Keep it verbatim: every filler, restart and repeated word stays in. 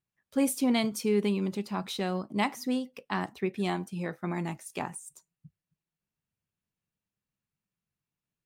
Please tune in to the You Mentor Talk Show next week at three p.m. to hear from our next guest.